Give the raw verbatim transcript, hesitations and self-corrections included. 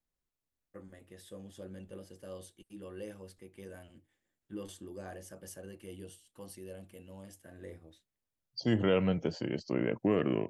enorme que son usualmente los estados y lo lejos que quedan los lugares, a pesar de que ellos consideran que no están lejos. Sí, realmente sí, estoy de acuerdo.